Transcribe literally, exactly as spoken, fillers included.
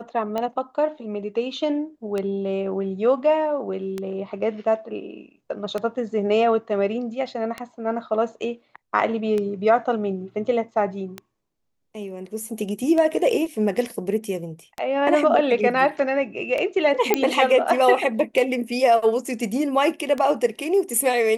فترة عمالة أفكر في المديتيشن وال... واليوجا والحاجات بتاعت النشاطات الذهنية والتمارين دي، عشان أنا حاسة إن أنا خلاص إيه عقلي بي... بيعطل مني، فأنت اللي هتساعديني. ايوه، انت بصي، انت جيتي لي بقى كده ايه في مجال خبرتي يا بنتي. أيوة انا أنا احب بقول لك، الحاجات أنا دي، عارفة إن أنا ج... أنت اللي احب هتفيديني الحاجات دي بقى، يلا. واحب اتكلم فيها. وبصي، وتديني المايك كده بقى وتركيني وتسمعي